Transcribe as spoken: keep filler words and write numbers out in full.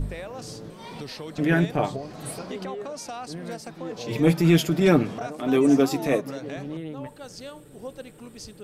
Wie ein Paar. Ich möchte hier studieren, an der Universität.